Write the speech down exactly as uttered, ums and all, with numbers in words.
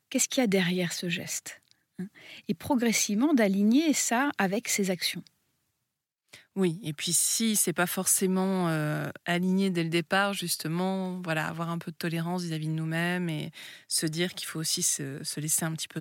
qu'est-ce qu'il y a derrière ce geste, hein, et progressivement d'aligner ça avec ses actions. Oui, et puis si c'est pas forcément euh, aligné dès le départ, justement, voilà, avoir un peu de tolérance vis-à-vis de nous-mêmes et se dire qu'il faut aussi se, se laisser un petit peu